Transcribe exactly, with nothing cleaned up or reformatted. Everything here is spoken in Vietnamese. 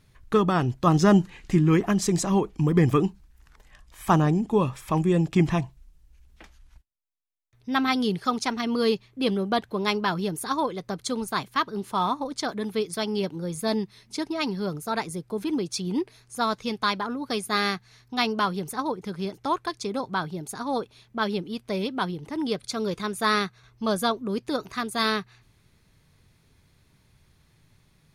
cơ bản toàn dân thì lưới an sinh xã hội mới bền vững. Phản ánh của phóng viên Kim Thanh. Năm hai nghìn không trăm hai mươi, điểm nổi bật của ngành bảo hiểm xã hội là tập trung giải pháp ứng phó hỗ trợ đơn vị doanh nghiệp người dân trước những ảnh hưởng do đại dịch cô vít mười chín, do thiên tai bão lũ gây ra. Ngành bảo hiểm xã hội thực hiện tốt các chế độ bảo hiểm xã hội, bảo hiểm y tế, bảo hiểm thất nghiệp cho người tham gia, mở rộng đối tượng tham gia,